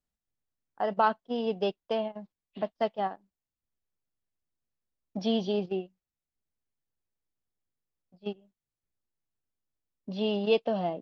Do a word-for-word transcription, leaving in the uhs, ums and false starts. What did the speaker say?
और बाकी देखते हैं बच्चा क्या। जी जी जी। जी जी, ये तो है।